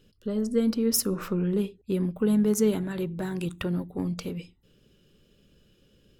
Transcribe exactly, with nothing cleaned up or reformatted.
Pulezidenti Yusuf Lule ye mukulembeze eyamala ebbanga ettono ku ntebe.